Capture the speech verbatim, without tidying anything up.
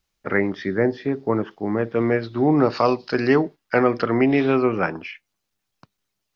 Reincidència quan es cometa més d'una falta lleu en el termini de dos anys.